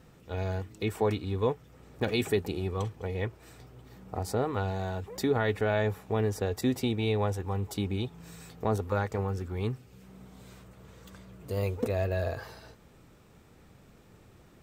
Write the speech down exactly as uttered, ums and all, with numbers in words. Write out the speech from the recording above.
uh, eight forty Evo, no eight fifty Evo right here. Awesome. Uh, two hard drive. One is a two T B and one's a one T B. One's a black and one's a green. Then got a